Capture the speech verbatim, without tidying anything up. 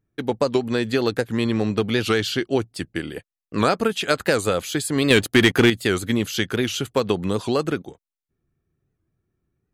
ибо подобное дело как минимум до ближайшей оттепели, напрочь отказавшись менять перекрытие сгнившей крыши в подобную хладрыгу.